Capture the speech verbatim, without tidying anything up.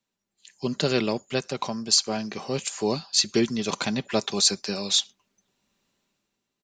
Untere Laubblätter kommen bisweilen gehäuft vor, sie bilden jedoch keine Blattrosette aus.